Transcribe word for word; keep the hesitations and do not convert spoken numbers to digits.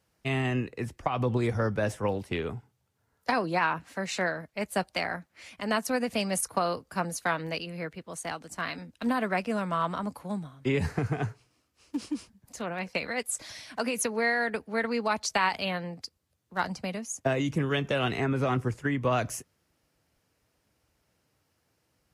And it's probably her best role too. Oh, yeah, for sure. It's up there. And that's where the famous quote comes from that you hear people say all the time. I'm not a regular mom. I'm a cool mom. Yeah. It's one of my favorites. Okay, so where do, where do we watch that and Rotten Tomatoes? Uh, you can rent that on Amazon for three bucks.